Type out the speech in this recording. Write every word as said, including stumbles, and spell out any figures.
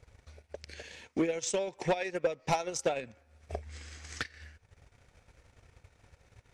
We are so quiet about Palestine.